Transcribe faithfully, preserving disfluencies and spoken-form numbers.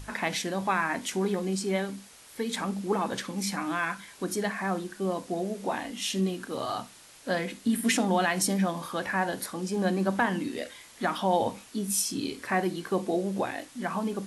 阿坎什的话，除了有那些非常古老的城墙啊，我记得还有一个博物馆是那个呃伊夫圣罗兰先生和他的曾经的那个伴侣，然后一起开的一个博物馆，然后那个